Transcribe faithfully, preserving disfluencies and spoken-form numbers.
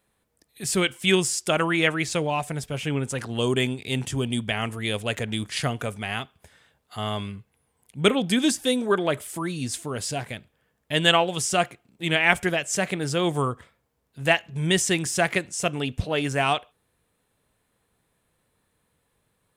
so it feels stuttery every so often, especially when it's like loading into a new boundary of like a new chunk of map. Um, but it'll do this thing where it'll like freeze for a second. And then all of a sudden, you know, after that second is over, that missing second suddenly plays out